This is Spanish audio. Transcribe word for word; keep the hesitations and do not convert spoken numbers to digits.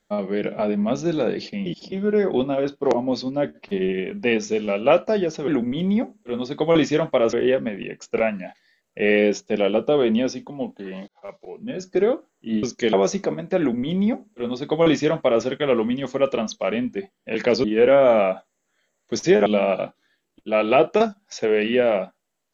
A ver, además de la de jengibre, una vez probamos una que desde la lata ya se ve aluminio, pero no sé cómo le hicieron para hacer ella media extraña. Este, la lata venía así como que en japonés, creo, y pues que era básicamente aluminio, pero no sé cómo le hicieron para hacer que el aluminio fuera transparente. El caso y era, pues sí, era la, la lata, se veía